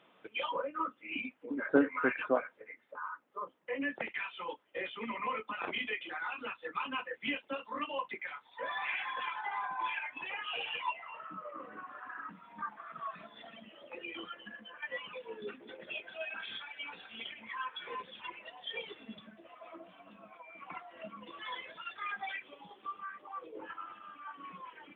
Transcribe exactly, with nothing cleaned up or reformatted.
Sexual. En este caso, es un honor para mí declarar la semana de fiestas robóticas.